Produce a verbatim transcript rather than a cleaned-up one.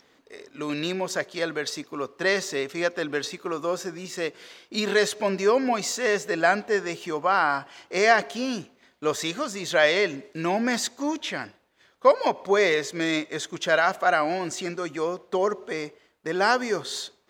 lo unimos aquí al versículo trece. Fíjate, el versículo doce dice: y respondió Moisés delante de Jehová: he aquí, los hijos de Israel no me escuchan. ¿Cómo pues me escuchará Faraón, siendo yo torpe de labios?